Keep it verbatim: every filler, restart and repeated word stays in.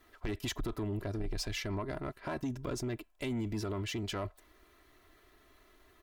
hogy egy kis kutatómunkát végezhessen magának. Hát itt bazd meg ennyi bizalom sincs a